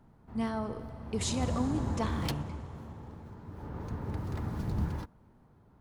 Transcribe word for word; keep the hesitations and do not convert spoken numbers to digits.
Now, if she had only died...